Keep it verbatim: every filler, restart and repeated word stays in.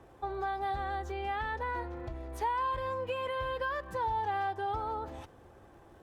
원망하지 않아 다른 길을 걷더라도